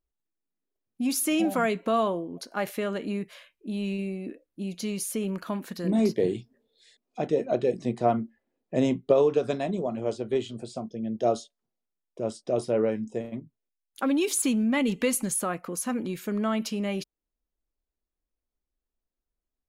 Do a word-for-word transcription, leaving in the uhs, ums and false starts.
You seem yeah. very bold. I feel that you you you do seem confident. Maybe. I don't I don't think I'm any bolder than anyone who has a vision for something and does does does their own thing. I mean, you've seen many business cycles, haven't you, from nineteen eighty